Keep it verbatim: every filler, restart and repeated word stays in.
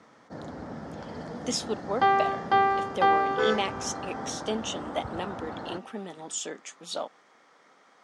This would work better if there were an Emacs extension that numbered incremental search results.